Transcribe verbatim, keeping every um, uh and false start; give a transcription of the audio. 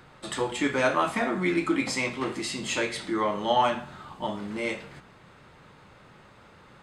to talk to you about, and I found a really good example of this in Shakespeare Online on the net.